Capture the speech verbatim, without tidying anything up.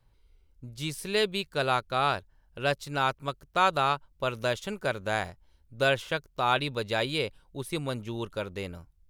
जिसलै बी कलाकार रचनात्मकता दा प्रदर्शन करदा ऐ, दर्शक ताड़ी बजाइयै उसी मंजूर करदे न।